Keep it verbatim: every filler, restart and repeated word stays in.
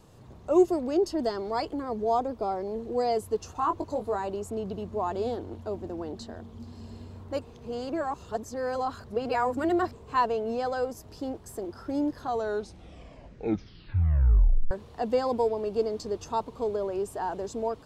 overwinter them right in our water garden, whereas the tropical varieties need to be brought in over the winter. Like having yellows, pinks, and cream colors available when we get into the tropical lilies. Uh, there's more